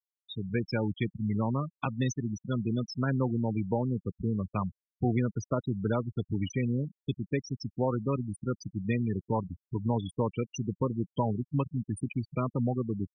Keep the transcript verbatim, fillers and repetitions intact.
са две цяло и четири милиона, а днес е регистриран денят с най-много нови болни от април насам. Половината щати отбелязаха повишение, като Тексас и Флорида регистрират всекидневни рекорди. Прогнози сочат, че до първи октомври смъртните случаи в страната могат да достигнат